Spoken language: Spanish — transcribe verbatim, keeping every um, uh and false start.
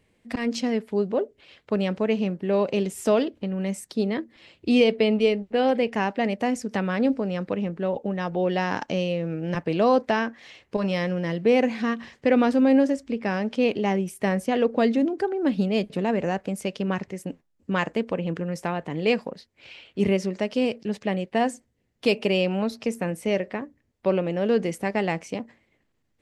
cancha de fútbol, ponían, por ejemplo, el Sol en una esquina y dependiendo de cada planeta de su tamaño, ponían, por ejemplo, una bola, eh, una pelota, ponían una alberja, pero más o menos explicaban que la distancia, lo cual yo nunca me imaginé, yo la verdad pensé que Marte, Marte, por ejemplo, no estaba tan lejos y resulta que los planetas que creemos que están cerca, por lo menos los de esta galaxia,